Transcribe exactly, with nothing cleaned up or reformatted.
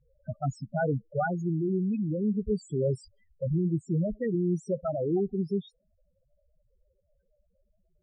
capacitaram quase meio milhão de pessoas, tornando-se referência para outros estados.